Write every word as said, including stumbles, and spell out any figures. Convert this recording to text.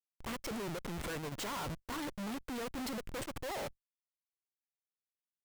actively looking for a new job, but might be open to the perfect role.